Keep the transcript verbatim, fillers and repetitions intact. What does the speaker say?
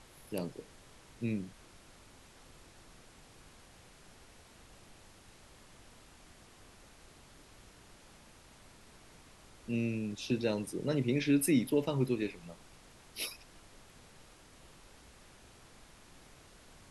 这样子。嗯，嗯，是这样子。那你平时自己做饭会做些什么呢？